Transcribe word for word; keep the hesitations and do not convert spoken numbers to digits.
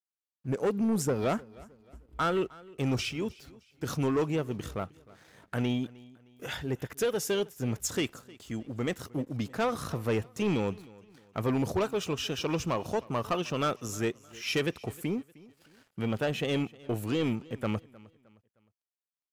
מאוד מוזרה על אנושיות, טכנולוגיה ובכלל. אני, לתקצר את הסרט זה מצחיק, כי הוא, הוא באמת, הוא, הוא בעיקר חווייתי מאוד, אבל הוא מחולק לשלוש שלוש מערכות. מערכה ראשונה זה שבט קופים, ומתי שהם עוברים את המת...